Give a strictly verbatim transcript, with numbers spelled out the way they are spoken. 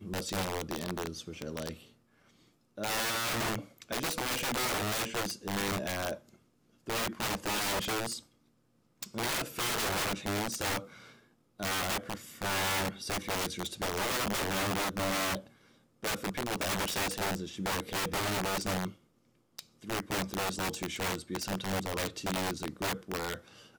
That's the only word the end is, which I like. Um, I just measured it. I measured it at thirty point four inches. I have a fairly large hand, so uh, I prefer safety razors to be a little bit longer than that. But for people with average size hands, it should be okay. The only reason three point three is a little too short is because sometimes I like to use a grip where